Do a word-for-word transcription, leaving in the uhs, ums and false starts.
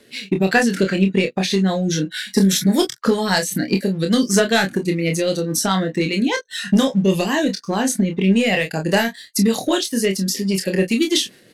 и показывают, как они при... пошли на ужин. Ты думаешь, ну вот классно. И как бы, ну, загадка для меня, делает он сам это или нет, но бывают классные примеры, когда тебе хочется за этим следить, когда ты видишь